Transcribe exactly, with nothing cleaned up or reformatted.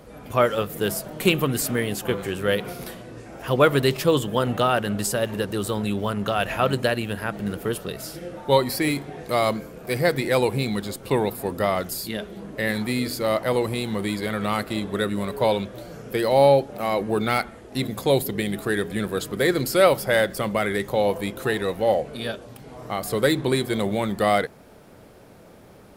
part of this came from the Sumerian scriptures, right? However, they chose one God and decided that there was only one God. How did that even happen in the first place? Well, you see, um, they had the Elohim, which is plural for gods. Yeah. And these uh, Elohim, or these Anunnaki, whatever you want to call them, they all uh, were not even close to being the creator of the universe. But they themselves had somebody they called the creator of all. Yeah. Uh, so they believed in the one God.